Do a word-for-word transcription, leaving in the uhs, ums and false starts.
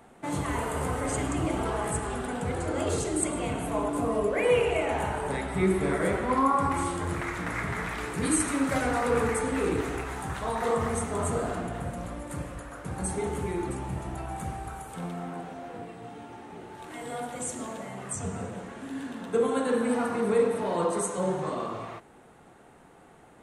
Presenting the class and congratulations again for Korea. Thank you very much. We still got another routine. Although Miss Butter has been cute. I love this moment. The moment that we have been waiting for just over.